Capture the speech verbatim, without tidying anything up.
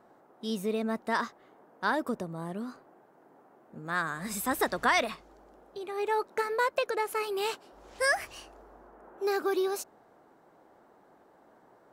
いずれまた会うこともあろう。まあさっさと帰れ。いろいろ頑張ってくださいね。うん。名残惜し